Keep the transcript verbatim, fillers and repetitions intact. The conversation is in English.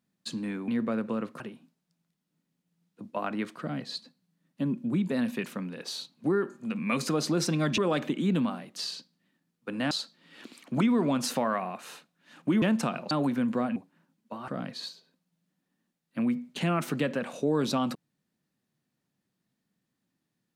new, near by the blood of Christ, the body of Christ. And we benefit from this. We're, the, most of us listening are we're like the Edomites. But now, we were once far off. We were Gentiles. Now we've been brought by Christ. And we cannot forget that horizontal